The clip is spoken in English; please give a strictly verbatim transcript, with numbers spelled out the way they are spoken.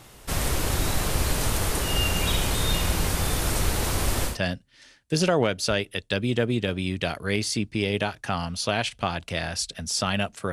Visit our website at w w w dot ray c p a dot com slash podcast and sign up for